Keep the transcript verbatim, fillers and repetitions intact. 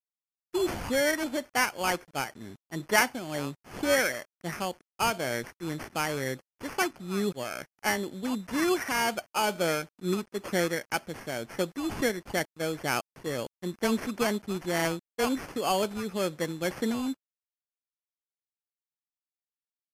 Be sure to hit that like button and definitely share it to help others be inspired just like you were. And we do have other Meet the Trader episodes, so be sure to check those out too. And thanks again, P J. Thanks to all of you who have been listening.